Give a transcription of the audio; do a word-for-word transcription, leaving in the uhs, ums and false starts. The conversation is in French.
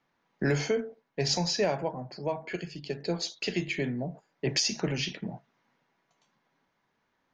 Le feu est censé avoir un pouvoir purificateur spirituellement et psychologiquement.